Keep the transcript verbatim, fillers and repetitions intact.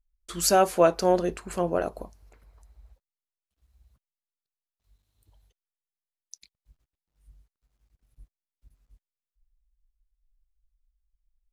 tout ça, faut attendre et tout, enfin voilà quoi.